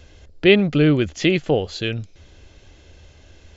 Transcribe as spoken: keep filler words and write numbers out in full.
Bin blue with T four soon.